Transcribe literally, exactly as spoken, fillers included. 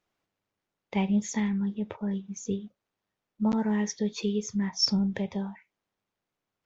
در این سرمای پاییزی ما را از دو چیز مصون بدار.